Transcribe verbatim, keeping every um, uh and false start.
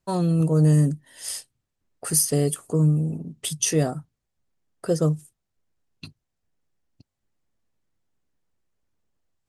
그런 거는 글쎄 조금 비추야. 그래서